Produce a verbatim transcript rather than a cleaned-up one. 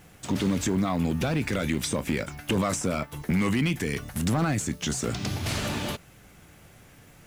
национално Дарик радио в София. Това са новините в дванайсет часа.